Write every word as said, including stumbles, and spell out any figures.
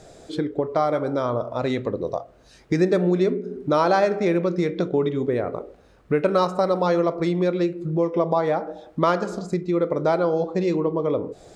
കൊട്ടാരം എന്നാണ് അറിയപ്പെടുന്നത്. ഇതിൻ്റെ മൂല്യം നാലായിരത്തി എഴുപത്തി എട്ട് കോടി രൂപയാണ്. ബ്രിട്ടൻ ആസ്ഥാനമായുള്ള പ്രീമിയർ ലീഗ് ഫുട്ബോൾ ക്ലബ്ബായ മാഞ്ചസ്റ്റർ സിറ്റിയുടെ പ്രധാന ഓഹരി ഉടമകളും